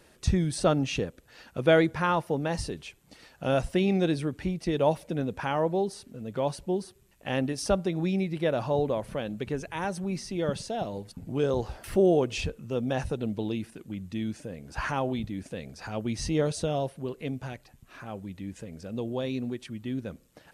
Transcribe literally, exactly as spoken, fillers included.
to sonship, a very powerful message, a theme that is repeated often in the parables, in the Gospels, and it's something we need to get a hold of, friend, because as we see ourselves, we'll forge the method and belief that we do things, how we do things. How we see ourselves will impact how we do things and the way in which we do them.